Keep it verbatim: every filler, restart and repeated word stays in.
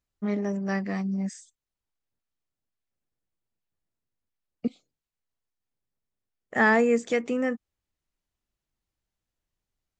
Me las lagañas. Ay, es que a ti no,